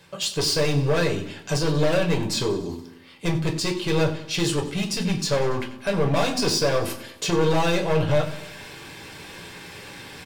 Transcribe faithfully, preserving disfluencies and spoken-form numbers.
much the same way as a learning tool. In particular, she's repeatedly told and reminds herself to rely on her